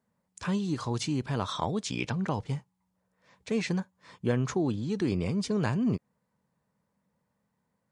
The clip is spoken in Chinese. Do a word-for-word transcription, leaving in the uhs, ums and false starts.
他一口气拍了好几张照片。这时呢，远处一对年轻男女